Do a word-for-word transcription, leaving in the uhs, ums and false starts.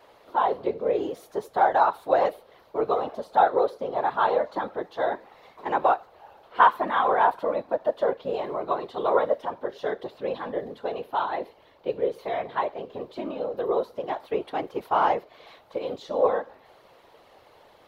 five degrees to start off with. We're going to start roasting at a higher temperature, and about half an hour after we put the turkey in, we're going to lower the temperature to three hundred twenty-five degrees Fahrenheit and continue the roasting at three twenty-five to ensure